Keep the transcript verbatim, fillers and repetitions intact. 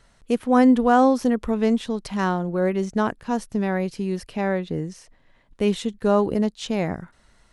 If one dwells in a provincial town where it is not customary to use carriages, they should go in a chair.